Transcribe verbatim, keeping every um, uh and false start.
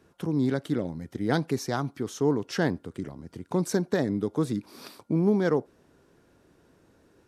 quattromila chilometri, anche se ampio solo cento chilometri, consentendo così un numero